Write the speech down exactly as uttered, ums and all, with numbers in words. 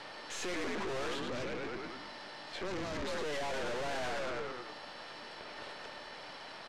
sick, of course, but it's really hard to stay out of the lab.